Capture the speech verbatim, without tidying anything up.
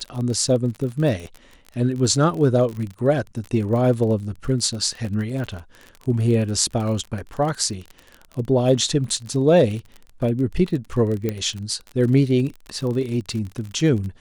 left on the seventh of May, and it was not without regret that the arrival of the Princess Henrietta, whom he had espoused by proxy, obliged him to delay, by repeated prorogations, their meeting till the eighteenth of June,